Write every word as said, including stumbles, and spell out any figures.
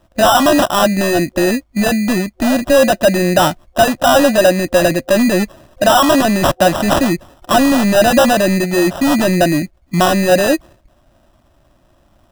ರಾಮನ ಆಜ್ಞೆಯಂತೆ ಎದ್ದು ತೀರ್ಥೋದಕದಿಂದ ಕೈಕಾಲುಗಳನ್ನು ತೆಗೆದುಕೊಂಡು ರಾಮನನ್ನು ಸ್ಪರ್ಶಿಸಿ ಅಲ್ಲಿ ನೆರೆದವರೊಂದಿಗೆ ಹೀಗೆಂದನು, ಮಾನ್ಯರೇ,